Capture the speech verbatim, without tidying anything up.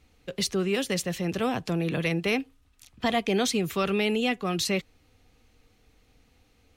estudios de este centro, a Toni Lorente, para que nos informen y aconsejen